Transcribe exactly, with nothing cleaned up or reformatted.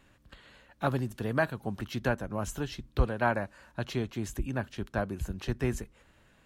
A venit vremea ca complicitatea noastră și tolerarea a ceea ce este inacceptabil să înceteze.